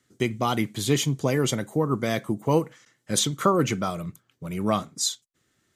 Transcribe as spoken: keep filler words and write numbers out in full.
big-bodied position players and a quarterback who, quote, has some courage about him when he runs.